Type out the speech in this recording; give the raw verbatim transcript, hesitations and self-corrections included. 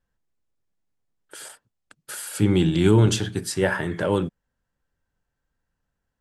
في مليون شركة سياحة انت اول